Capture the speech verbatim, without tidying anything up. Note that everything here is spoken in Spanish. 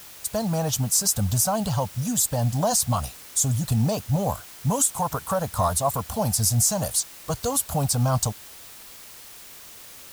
Spend management system designed to help you spend less money so you can make more. Most corporate credit cards offer points as incentives, but those points amount to